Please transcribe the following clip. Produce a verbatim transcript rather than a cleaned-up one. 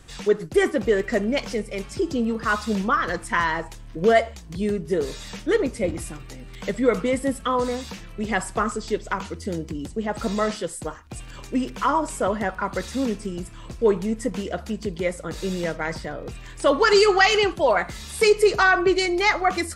with disability connections and teaching you how to monetize what you do. Let me tell you something. If you're a business owner, we have sponsorships opportunities. We have commercial slots. We also have opportunities for you to be a featured guest on any of our shows. So what are you waiting for? C T R Media Network is